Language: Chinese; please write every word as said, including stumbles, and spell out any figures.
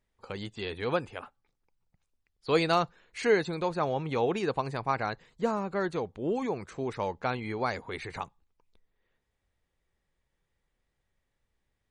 可以解决问题了。所以呢，事情都向我们有利的方向发展，压根儿就不用出手干预外汇市场。